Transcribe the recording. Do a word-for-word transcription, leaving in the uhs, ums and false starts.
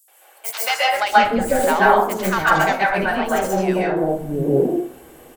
Instead of liking yourself, it's how much everybody likes you.